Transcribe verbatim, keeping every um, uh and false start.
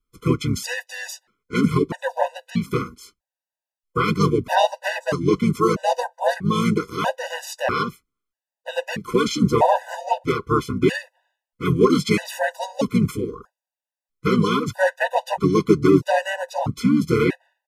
coaching staff, and hoping to run the defense. Franco will now the pavement looking for another bright mind to add to his staff. And the big questions are who will that person be, and what is James Franklin looking for? Then last, Greg Pickle took a look at those dynamics on Tuesday